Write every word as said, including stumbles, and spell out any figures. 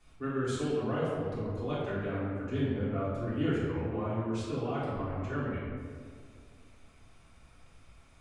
Rivers sold a rifle to a collector down in Virginia about three years ago while you were still occupying Germany.